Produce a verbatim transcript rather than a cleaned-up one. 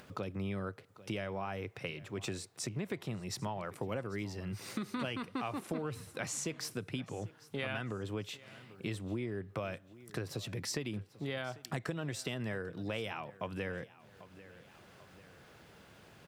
like New York D I Y page, which is significantly smaller for whatever reason, like a fourth, a sixth of people, yeah. members, which is weird, but because it's such a big city, yeah, I couldn't understand their layout of their